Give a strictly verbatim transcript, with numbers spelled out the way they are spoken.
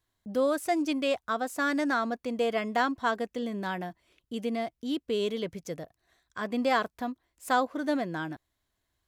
ദോസഞ്ജിന്റെ അവസാന നാമത്തിന്റെ രണ്ടാം ഭാഗത്തിൽ നിന്നാണ് ഇതിന് ഈ പേര് ലഭിച്ചത്, അതിന്റെ അർത്ഥം സൗഹൃദം എന്നാണ്.